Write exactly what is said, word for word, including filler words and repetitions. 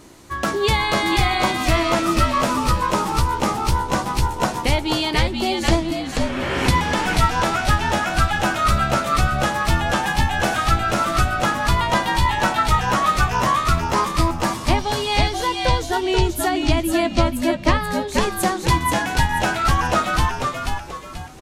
Jer je vodka kao žica.